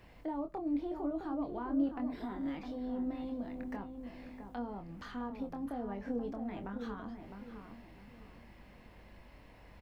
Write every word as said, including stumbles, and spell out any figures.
แล้วตรงที่คุณลูกค้าบอกว่ามีปัญหาที่ไม่เหมือนกับเอ่อภาพที่ตั้งใจไว้คือมีตรงไหนบ้างคะ